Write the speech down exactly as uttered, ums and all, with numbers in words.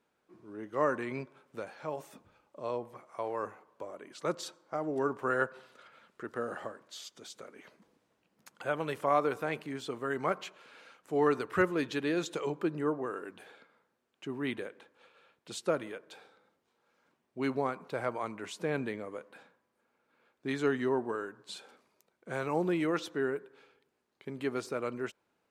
regarding the health of our bodies. Let's have a word of prayer, prepare our hearts to study. Heavenly Father, thank you so very much for the privilege it is to open your word, to read it, to study it. We want to have understanding of it. These are your words, and only your Spirit can give us that understanding.